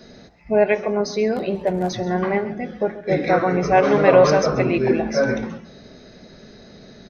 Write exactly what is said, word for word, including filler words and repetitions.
Fue reconocido internacionalmente por protagonizar numerosas películas.